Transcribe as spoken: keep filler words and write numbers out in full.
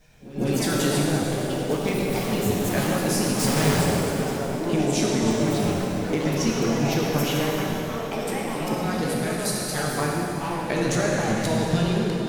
When he searches you out, what may be pleasing as one to see some answers. He will show you beauty. If in secret he show partiality. To find his best, terrify you, and the dread will fall upon you.